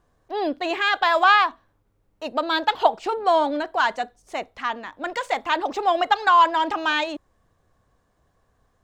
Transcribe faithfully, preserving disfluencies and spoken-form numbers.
อืมตีห้าแปลว่าอีกประมาณตั้งหกชั่วโมงนะกว่าจะเสร็จทันอ่ะมันก็เสร็จทันหกชั่วโมงไม่ต้องนอนนอนทำไม